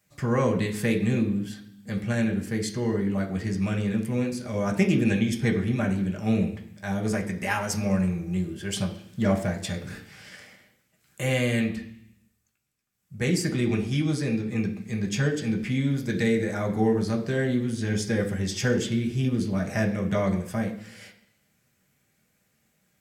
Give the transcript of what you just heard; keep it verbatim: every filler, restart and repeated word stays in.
Perot did fake news and planted a fake story, like with his money and influence. Or I think even the newspaper he might have even owned. Uh, it was like the Dallas Morning News or something. Y'all fact check me. And basically, when he was in the in the in the church in the pews the day that Al Gore was up there, he was just there for his church. He he was like had no dog in the fight.